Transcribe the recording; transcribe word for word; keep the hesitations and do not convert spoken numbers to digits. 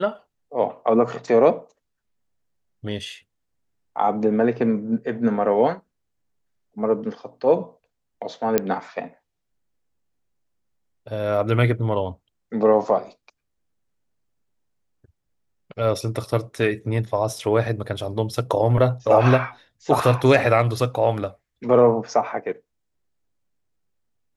لا. اه اقول لك اختيارات. ماشي. عبد الملك ابن ابن مروان، عمر بن الخطاب، عثمان بن عفان. آه عبد الملك بن مروان. برافو عليك. آه، اصل انت اخترت اتنين في عصر واحد ما كانش عندهم سك عمرة عملة، صح واخترت صح واحد صح. عنده سك عملة. برافو، صح كده.